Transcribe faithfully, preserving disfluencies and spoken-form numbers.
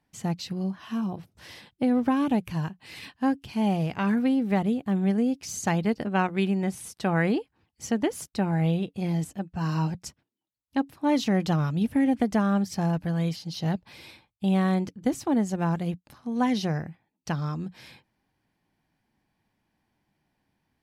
sexual health, erotica. Okay, are we ready? I'm really excited about reading this story. So this story is about a pleasure dom. You've heard of the dom-sub relationship, and this one is about a pleasure dom.